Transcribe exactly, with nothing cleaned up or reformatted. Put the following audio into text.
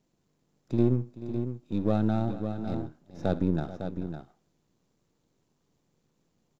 Tim, Tim, Ivana, and Sabina. Sabina.